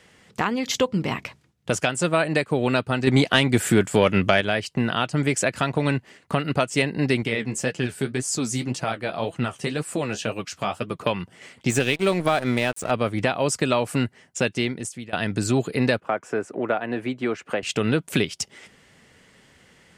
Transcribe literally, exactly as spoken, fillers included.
Daniel Stuckenberg. Das Ganze war in der Corona-Pandemie eingeführt worden. Bei leichten Atemwegserkrankungen konnten Patienten den gelben Zettel für bis zu sieben Tage auch nach telefonischer Rücksprache bekommen. Diese Regelung war im März aber wieder ausgelaufen. Seitdem ist wieder ein Besuch in der Praxis oder eine Videosprechstunde Pflicht.